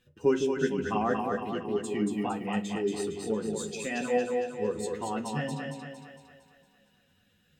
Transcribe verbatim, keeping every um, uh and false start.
push pretty hard for people to financially support his channel or his content.